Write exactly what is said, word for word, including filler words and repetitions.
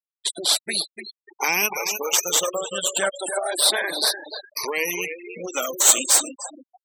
to speak. And as First Thessalonians chapter five says, pray without ceasing.